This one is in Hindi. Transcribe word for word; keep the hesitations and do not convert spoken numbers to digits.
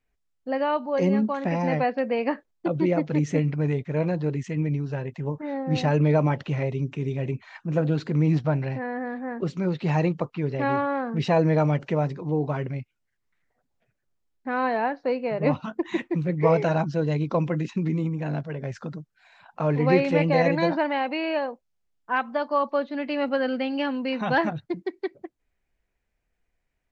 लगाओ बोलियां, कौन कितने इनफैक्ट पैसे देगा। अभी आप रिसेंट में देख रहे हो ना, जो रिसेंट में न्यूज आ रही थी वो हाँ विशाल मेगा मार्ट की हायरिंग की रिगार्डिंग, मतलब जो उसके मीम्स बन रहे हैं हाँ हाँ हाँ उसमें उसकी हायरिंग पक्की हो जाएगी, हाँ विशाल मेगा मार्ट के बाद वो गार्ड में। हाँ यार सही कह रहे बहुत हो। इनफेक्ट बहुत आराम से हो जाएगी, कंपटीशन भी नहीं निकालना पड़ेगा इसको तो, ऑलरेडी वही मैं ट्रेंड है कह रही यार हूँ ना, इस इतना। बार मैं भी आपदा को अपॉर्चुनिटी में बदल देंगे हम भी इस बार।